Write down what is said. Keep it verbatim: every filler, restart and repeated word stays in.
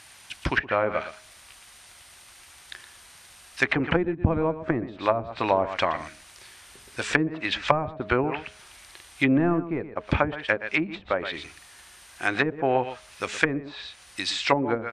is pushed over. The completed polylock fence lasts a lifetime. The fence is fast to build. You now get a post at each spacing, and therefore the fence is stronger